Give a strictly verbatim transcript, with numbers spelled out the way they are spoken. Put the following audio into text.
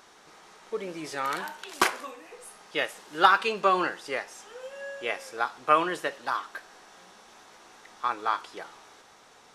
putting these on. Locking boners? Yes, locking boners, yes. Yes, lo boners that lock. Unlock ya.